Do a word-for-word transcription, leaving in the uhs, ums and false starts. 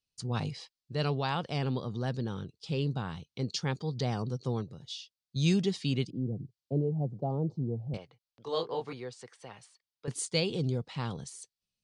wife. Then a wild animal of Lebanon came by and trampled down the thorn bush. You defeated Edom, and it has gone to your head. Gloat over your success, but stay in your palace.